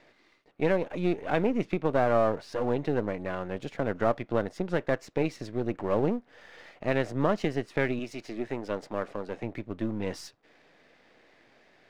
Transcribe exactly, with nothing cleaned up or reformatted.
You know, you I meet these people that are so into them right now, and they're just trying to draw people in. It seems like that space is really growing, and as much as it's very easy to do things on smartphones, I think people do miss